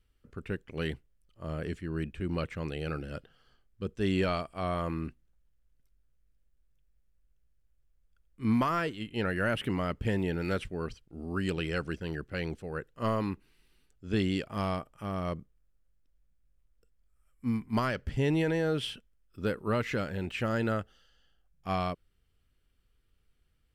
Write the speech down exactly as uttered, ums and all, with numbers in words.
particularly uh, if you read too much on the internet. But the uh, um, my, you know, you're asking my opinion, and that's worth really everything you're paying for it. Um, the uh, uh, my opinion is that Russia and China uh,